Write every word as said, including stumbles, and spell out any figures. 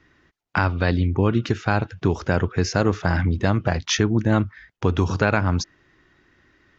اولین باری که فرق دختر و پسر رو فهمیدم بچه بودم، با دختر همسایه.